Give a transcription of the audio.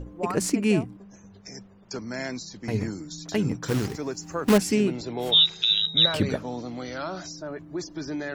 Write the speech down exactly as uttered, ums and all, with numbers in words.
ꯏꯀꯁꯤꯒꯤ ꯑꯩꯅ ꯑꯩꯅ ꯈꯜꯂꯨꯔꯦ ꯃꯁꯤ